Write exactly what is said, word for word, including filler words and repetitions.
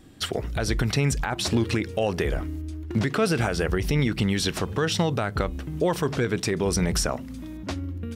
as it contains absolutely all data. Because it has everything, you can use it for personal backup or for pivot tables in Excel.